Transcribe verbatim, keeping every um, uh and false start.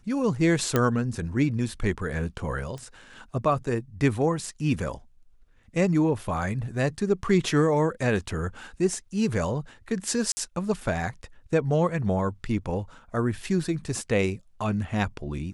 You will hear sermons and read newspaper editorials about the divorce evil, and you will find that to the preacher or editor, this evil consists of the fact that more and more people are refusing to stay unhappily